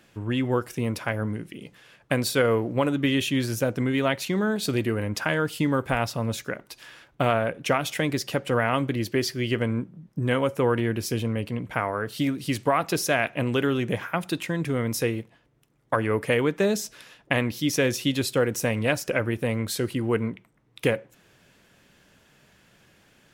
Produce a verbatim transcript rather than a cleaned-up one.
rework the entire movie. And so one of the big issues is that the movie lacks humor, so they do an entire humor pass on the script. Uh, Josh Trank is kept around, but he's basically given no authority or decision-making power. He He's brought to set, and literally they have to turn to him and say, are you okay with this? And he says he just started saying yes to everything so he wouldn't get